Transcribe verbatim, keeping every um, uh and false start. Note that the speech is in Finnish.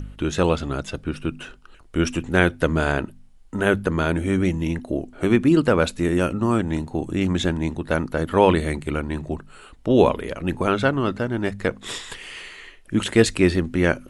kehittyy sellaisena, että sä pystyt, pystyt näyttämään, näyttämään hyvin, niin kuin, hyvin viltävästi ja noin niin kuin ihmisen niin kuin tämän, tai roolihenkilön niin kuin puolia. Niin kuin hän sanoi, että hänen ehkä yksi keskeisimpiä